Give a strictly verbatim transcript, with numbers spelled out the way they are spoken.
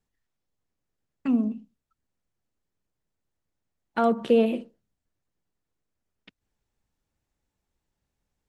Ừ. Ok.